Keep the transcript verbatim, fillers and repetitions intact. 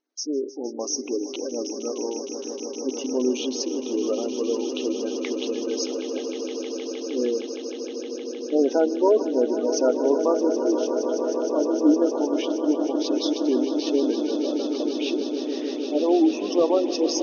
olması gerekiyor. En azından o etimolojisi diyorlar. Hani o kelimenin kökeni vesaire. Evet, hani norm nedir? Mesela normal yazıyorsunuz. Hani böyle konuştuğunuz konsensus dediğiniz şeyle bir şey. Yani o uzun zaman içerisinde